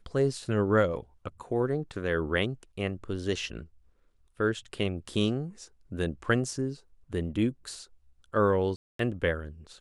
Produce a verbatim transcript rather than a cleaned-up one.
placed in a row according to their rank and position. First came kings, then princes, then dukes, earls, and barons.